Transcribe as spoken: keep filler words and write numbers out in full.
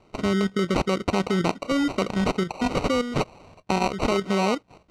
and this is just like talking about things, like asking questions, uh, and saying hello.